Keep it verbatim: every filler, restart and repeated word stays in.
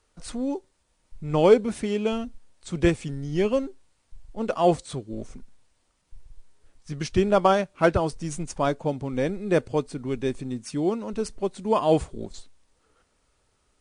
dazu, Neubefehle zu definieren und aufzurufen. Sie bestehen dabei halt aus diesen zwei Komponenten, der Prozedurdefinition und des Prozeduraufrufs.